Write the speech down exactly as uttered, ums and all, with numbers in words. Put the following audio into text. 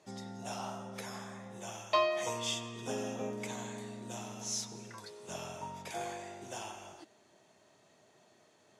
Love, kind, love, patient, love, kind, love, sweet, love, kind, love.